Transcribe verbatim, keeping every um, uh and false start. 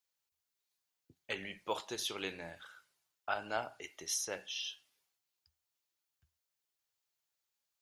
Elle lui portait sur les nerfs, Anna était sèche.